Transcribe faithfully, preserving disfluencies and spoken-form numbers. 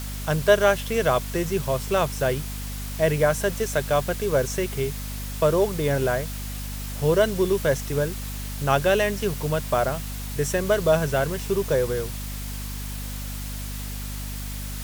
अंतर्राष्ट्रीय राबिते जी हौसला अफ़्ज़ाई ऐं रियासत जे सक़ाफ़ती वरिसे खे फ़रोग़ ॾियण लाइ होरनबुलु फेस्टीवल नागालैंड जी हुकूमत पारां डिसंबर ॿ हज़ार में शुरू कयो वियो।